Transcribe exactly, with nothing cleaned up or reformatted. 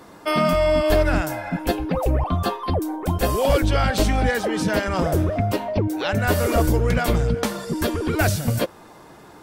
Hold John shoot as we sign on. Another local rhythm. Listen.